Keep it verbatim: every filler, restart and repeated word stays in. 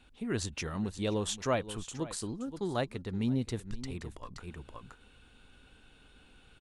Here is a germ with yellow stripes which looks a little like a diminutive potato bug.